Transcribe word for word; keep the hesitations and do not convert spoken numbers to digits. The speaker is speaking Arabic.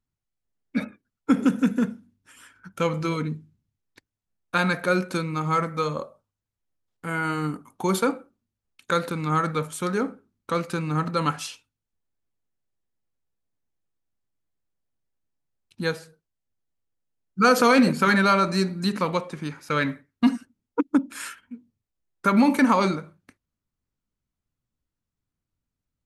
طب دوري. انا اكلت النهارده آه كوسه، اكلت النهارده فاصوليا، اكلت النهارده محشي. يس. لا ثواني ثواني، لا لا، دي دي اتلخبطت فيها، ثواني. طب ممكن هقول لك.